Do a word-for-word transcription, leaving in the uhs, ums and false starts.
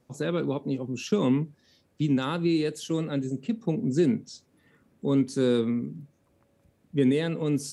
selber überhaupt nicht auf dem Schirm, wie nah wir jetzt schon an diesen Kipppunkten sind. Und ähm, wir nähern uns